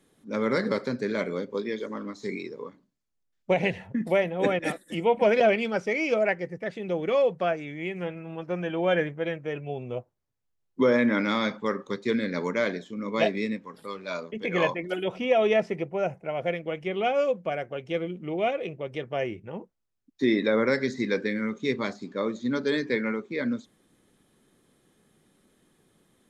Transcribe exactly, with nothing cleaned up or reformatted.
La verdad que bastante largo, ¿eh? Podría llamar más seguido. Bueno, bueno, bueno. bueno. Y vos podrías venir más seguido ahora que te estás yendo a Europa y viviendo en un montón de lugares diferentes del mundo. Bueno, no, es por cuestiones laborales, uno va La, y viene por todos lados. Viste pero... que la tecnología hoy hace que puedas trabajar en cualquier lado, para cualquier lugar, en cualquier país, ¿no? Sí, la verdad que sí, la tecnología es básica. Hoy si no tenés tecnología, no